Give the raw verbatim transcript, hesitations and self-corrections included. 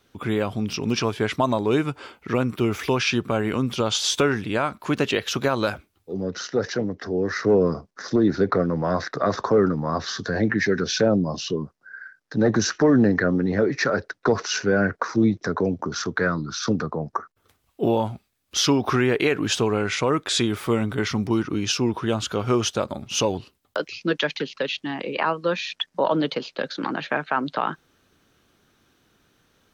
og krea hundre og nittiofjørs mannaløyv, røntur flåskipar i undrast størlige, kvita ikke så gale. Om man sløtja motor, så flyr flikkar normalt, alt kører normalt, så det henger ikke det samme, så det er ikke spurningar, men jeg har ikke et godt svær kvita gonger så gale som det gonger. Og Sur-Korea er i større sorg, sier føringer som bor i surkoreanska hovedstaden, Seoul. Nødjarstiltøkene er avløst, og andre tiltøk som annars vil framta.